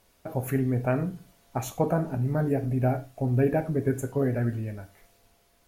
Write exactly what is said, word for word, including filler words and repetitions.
Bestelako filmetan, askotan animaliak dira kondairak betetzeko erabilienak.